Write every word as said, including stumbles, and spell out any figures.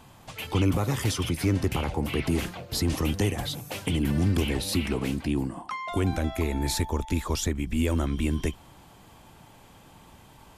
con el bagaje suficiente para competir sin fronteras en el mundo del siglo veintiuno. Cuentan que en ese cortijo se vivía un ambiente